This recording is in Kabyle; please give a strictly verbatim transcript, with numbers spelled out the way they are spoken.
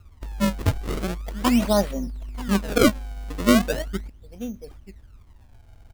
Mɣaden.